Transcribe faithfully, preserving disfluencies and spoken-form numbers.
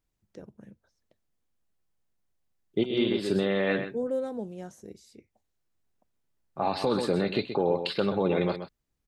って思います。いいですね。オーロラも見やすいし。あ、そうですよね。結構北の方にあります。